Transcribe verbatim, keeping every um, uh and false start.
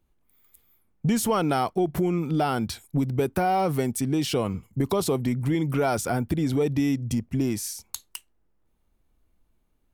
Dis one na open land with better ventilation because of the green grass and trees wey dey the place.